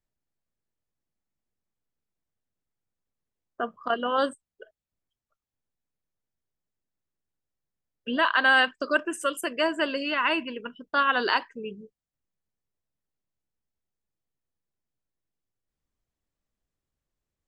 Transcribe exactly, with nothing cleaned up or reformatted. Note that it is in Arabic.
طب خلاص. لا انا افتكرت الصلصة الجاهزة اللي هي عادي اللي بنحطها على الاكل دي.